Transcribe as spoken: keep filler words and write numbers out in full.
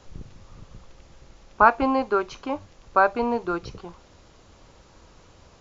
папины дочки папины дочки